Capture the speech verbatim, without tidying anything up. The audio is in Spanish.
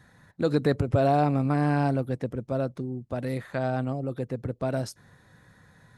Lo que te prepara mamá, lo que te prepara tu pareja, ¿no? Lo que te preparas